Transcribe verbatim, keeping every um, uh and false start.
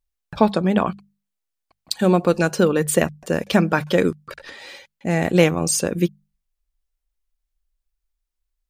prata om idag. Hur man på ett naturligt sätt kan backa upp leverns